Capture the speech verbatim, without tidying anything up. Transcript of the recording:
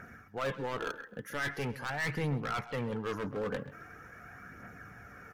Whitewater, attracting kayaking, rafting and riverboarding.